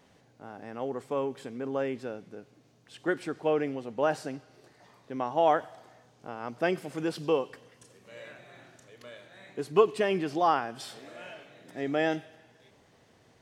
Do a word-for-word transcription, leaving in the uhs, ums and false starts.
uh, and older folks and middle age. Uh, the scripture quoting was a blessing to my heart. Uh, I'm thankful for this book. Amen. Amen. This book changes lives. Amen. Amen.